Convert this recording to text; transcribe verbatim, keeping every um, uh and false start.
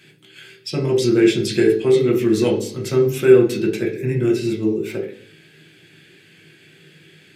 Some observations gave positive results and some failed to detect any noticeable effect.